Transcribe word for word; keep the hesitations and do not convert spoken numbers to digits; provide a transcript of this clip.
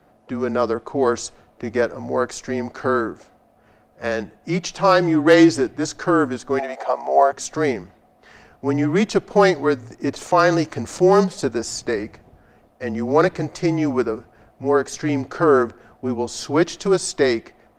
do another course to get a more extreme curve. And each time you raise it, this curve is going to become more extreme. When you reach a point where it finally conforms to this stake, and you want to continue with a more extreme curve, we will switch to a stake